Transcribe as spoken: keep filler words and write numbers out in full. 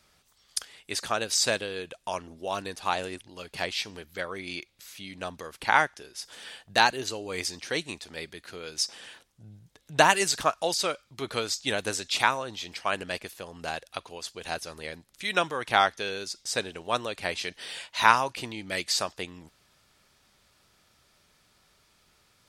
is kind of centered on one entirely location with very few number of characters. That is always intriguing to me, because that is also because, you know, there's a challenge in trying to make a film that, of course, it has only a few number of characters centered in one location. How can you make something